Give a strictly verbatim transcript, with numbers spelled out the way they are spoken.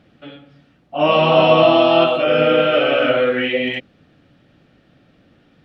offering.